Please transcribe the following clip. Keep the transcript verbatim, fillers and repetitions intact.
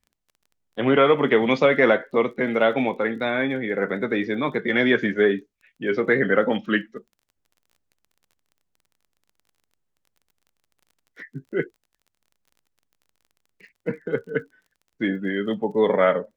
Es muy raro porque uno sabe que el actor tendrá como treinta años y de repente te dicen, no, que tiene dieciséis y eso te genera conflicto. Sí, sí, es un poco raro.